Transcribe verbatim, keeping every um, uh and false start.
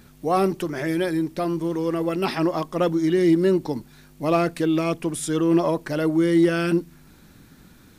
وأنتم حينئذ تنظرون ونحن أقرب إليه منكم ولكن لا تبصرون أو كلويان